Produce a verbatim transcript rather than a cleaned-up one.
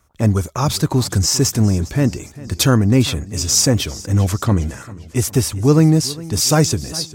And with obstacles consistently impending, determination is essential in overcoming them. It's this willingness, decisiveness,